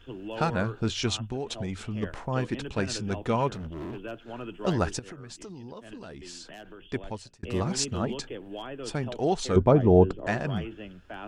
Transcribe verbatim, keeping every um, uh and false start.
Hannah has just bought me from the private place in the garden wall a letter from Mister Lovelace, deposited last night, signed also by Lord M.